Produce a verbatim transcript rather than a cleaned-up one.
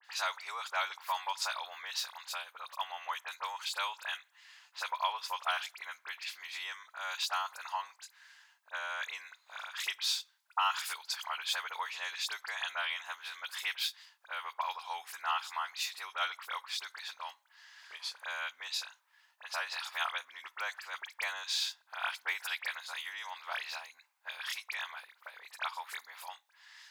is hij ook heel erg duidelijk van wat zij allemaal missen. Want zij hebben dat allemaal mooi tentoongesteld. En ze hebben alles wat eigenlijk in het British Museum uh, staat en hangt uh, in uh, gips aangevuld, zeg maar. Dus ze hebben de originele stukken en daarin hebben ze met gips uh, bepaalde hoofden nagemaakt. Dus je ziet heel duidelijk welke stukken ze dan missen. Uh, missen. En zij zeggen van ja, we hebben nu de plek, we hebben de kennis, uh, eigenlijk betere kennis dan jullie, want wij zijn uh, Grieken en wij, wij weten daar gewoon veel meer van.